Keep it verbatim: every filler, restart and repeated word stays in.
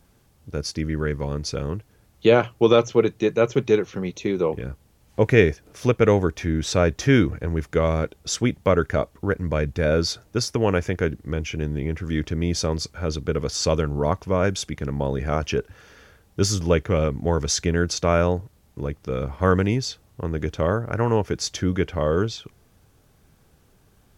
that Stevie Ray Vaughan sound. Yeah, well, that's what it did. That's what did it for me too, though. Yeah. Okay, flip it over to side two, and we've got Sweet Buttercup, written by Dez. This is the one I think I mentioned in the interview. To me, sounds has a bit of a southern rock vibe, speaking of Molly Hatchet. This is like a, more of a Skynyrd style, like the harmonies on the guitar. I don't know if it's two guitars.